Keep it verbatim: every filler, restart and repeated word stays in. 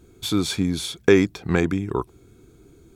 Says he's eight, maybe, or